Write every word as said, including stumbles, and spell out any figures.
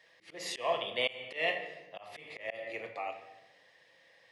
Riflessioni nette affinché il reparto